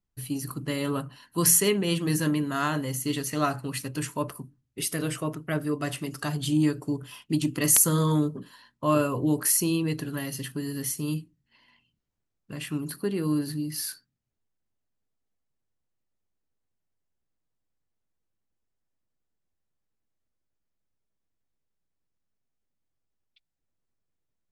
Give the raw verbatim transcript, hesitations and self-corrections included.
físico dela, você mesmo examinar, né, seja, sei lá, com o estetoscópio, estetoscópio para ver o batimento cardíaco, medir pressão, ó, o oxímetro, né, essas coisas assim. Eu acho muito curioso isso.